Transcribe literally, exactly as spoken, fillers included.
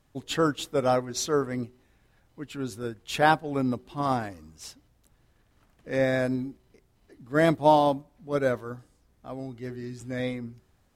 church that I was serving, which was the Chapel in the Pines. And Grandpa, whatever, I won't give you his name,